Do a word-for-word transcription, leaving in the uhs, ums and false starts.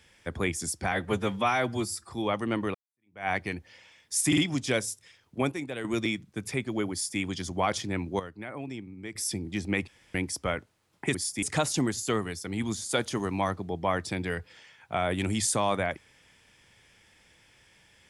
That place is packed, but the vibe was cool. I remember like, sitting back, and Steve was just, one thing that I really, the takeaway with Steve was just watching him work, not only mixing, just making drinks, but his, his customer service. I mean, he was such a remarkable bartender. Uh, you know, he saw that